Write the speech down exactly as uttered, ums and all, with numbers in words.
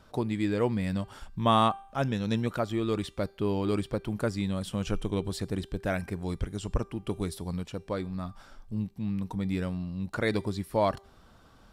condividere o meno, ma almeno nel mio caso io lo rispetto, lo rispetto un casino, e sono certo che lo possiate rispettare anche voi, perché soprattutto questo, quando c'è poi una, un, un, come dire, un credo così forte